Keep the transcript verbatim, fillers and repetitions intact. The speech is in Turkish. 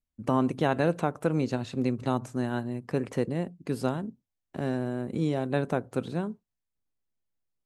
Dandik yerlere taktırmayacaksın şimdi implantını, yani kaliteli, güzel, eee, iyi yerlere taktıracaksın.